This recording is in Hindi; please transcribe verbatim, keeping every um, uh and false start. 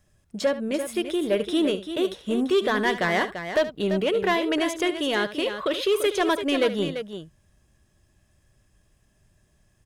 जब मिस्र की लड़की ने एक हिंदी गाना गाया, तब इंडियन प्राइम मिनिस्टर की आंखें खुशी से चमकने लगीं।